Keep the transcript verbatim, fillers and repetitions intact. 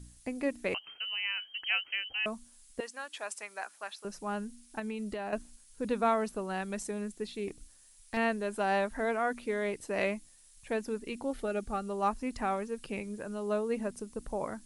In good faith. There's no trusting that fleshless one, I mean death, who devours the lamb as soon as the sheep, and, as I have heard our curate say, treads with equal foot upon the lofty towers of kings and the lowly huts of the poor.